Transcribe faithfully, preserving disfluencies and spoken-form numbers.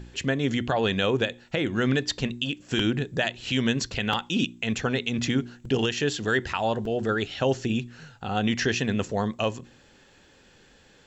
Many of you probably know that, hey, ruminants can eat food that humans cannot eat and turn it into delicious, very palatable, very healthy uh, nutrition in the form of